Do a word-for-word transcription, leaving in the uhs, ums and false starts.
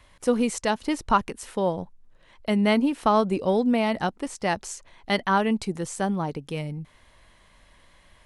till he stuffed his pockets full, and then he followed the old man up the steps and out into the sunlight again.